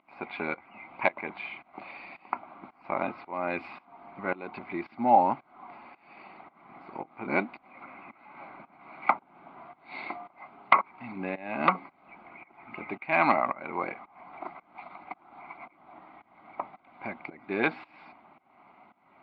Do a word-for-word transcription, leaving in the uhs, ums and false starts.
such a package. Size-wise, relatively small. Let's open it. In there, get the camera right away. Packed like this.